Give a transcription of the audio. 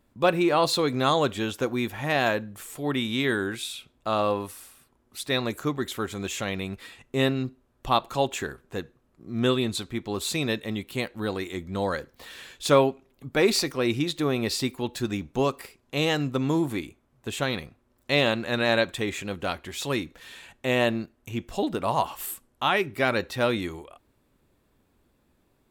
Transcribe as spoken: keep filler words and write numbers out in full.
But he also acknowledges that we've had forty years of Stanley Kubrick's version of The Shining in pop culture, that millions of people have seen it, and you can't really ignore it. So basically, he's doing a sequel to the book and the movie, The Shining, and an adaptation of Doctor Sleep. And he pulled it off. I gotta tell you,